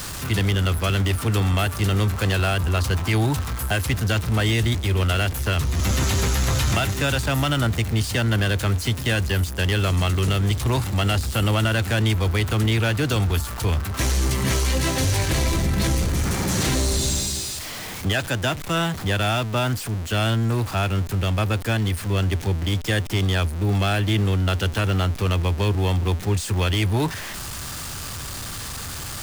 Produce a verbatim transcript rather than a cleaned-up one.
Filaminana valo ambin'ny folo maty nanomboka ny alahady lasa teo fitonjato mahery iro naratra. Marika Rasamanana ny teknisianina miaraka amintsika James Daniel manoloana amin'ny micro manasitra nao anaraka ny vaovao eto amin'ny radio Don Bosco. Ny akadapa ny arahaba ny sodrano ary ny tondram-bavaka ny filohan'ny repoblika teny Avolomaly no natratrarana ny taona vaovao roa amby roapolo sy roa arivo